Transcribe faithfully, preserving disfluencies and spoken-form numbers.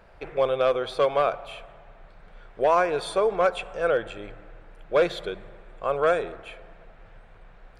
one another so much? Why is so much energy wasted on rage?